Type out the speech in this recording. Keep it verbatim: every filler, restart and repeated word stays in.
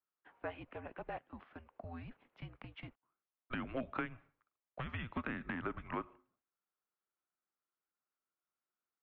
Và hẹn gặp lại các bạn ở phần cuối trên kênh truyện. Để ủng hộ kênh, quý vị có thể để lại bình luận